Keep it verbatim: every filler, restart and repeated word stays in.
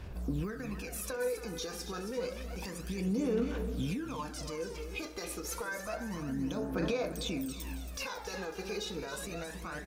We're going to get started in just one minute, because if you're new, you know what to do. Hit that subscribe button and don't forget to tap that notification bell so you're notified